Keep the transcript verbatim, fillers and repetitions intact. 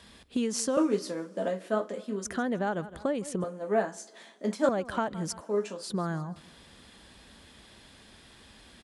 He is so reserved that I felt that he was kind of out of place among the rest, until I caught his cordial smile.